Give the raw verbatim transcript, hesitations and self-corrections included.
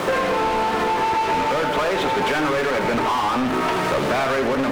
In third place, if the generator had been on, the battery wouldn't have